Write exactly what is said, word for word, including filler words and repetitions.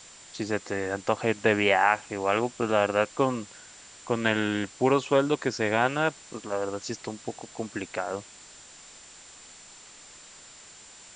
si se te antoja ir de viaje o algo, pues la verdad con, con el puro sueldo que se gana, pues la verdad sí está un poco complicado.